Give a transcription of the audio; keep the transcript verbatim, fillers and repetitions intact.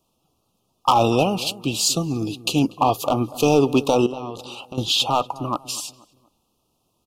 A large bee suddenly came up and fell with a loud and sharp noise.